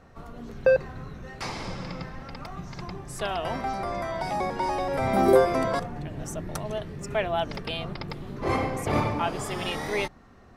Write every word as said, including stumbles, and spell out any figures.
So, turn this up a little bit. It's quite loud in the game. So obviously we need three of